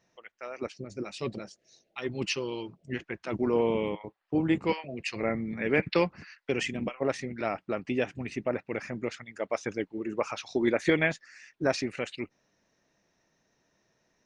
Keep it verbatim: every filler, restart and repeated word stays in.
conectadas las unas de las otras. Hay mucho espectáculo público, mucho gran evento, pero sin embargo las, las plantillas municipales, por ejemplo, son incapaces de cubrir bajas o jubilaciones, las infraestructuras